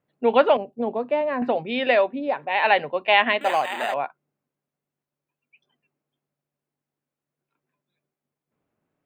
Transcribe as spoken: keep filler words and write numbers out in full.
หนูก็ส่งหนูก็แก้งานส่งพี่เร็วพี่อยากได้อะไรหนูก็แก้ให้ตลอดอยู่แล้วอะ